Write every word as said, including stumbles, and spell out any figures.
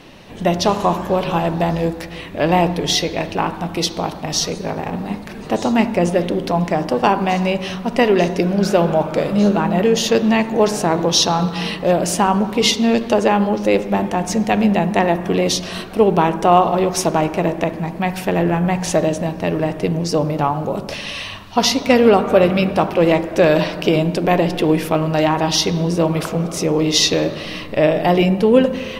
De csak akkor, ha ebben ők lehetőséget látnak és partnerségre lelnek. Tehát a megkezdett úton kell tovább menni, a területi múzeumok nyilván erősödnek, országosan számuk is nőtt az elmúlt évben, tehát szinte minden település próbálta a jogszabályi kereteknek megfelelően megszerezni a területi múzeumi rangot. Ha sikerül, akkor egy mintaprojektként Berettyóújfalun a járási múzeumi funkció is elindul.